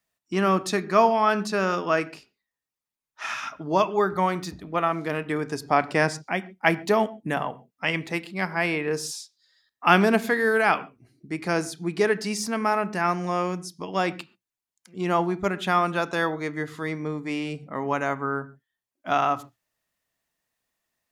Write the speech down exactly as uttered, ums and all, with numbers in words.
you know, to go on to like what we're going to, what I'm going to do with this podcast, I, I don't know. I am taking a hiatus. I'm going to figure it out because we get a decent amount of downloads, but like, you know, we put a challenge out there. We'll give you a free movie or whatever. Uh,